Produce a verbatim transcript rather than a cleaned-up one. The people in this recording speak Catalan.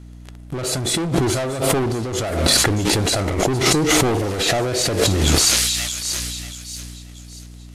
La sanció imposada fou de dos anys, que mitjançant recursos fou rebaixada a set mesos.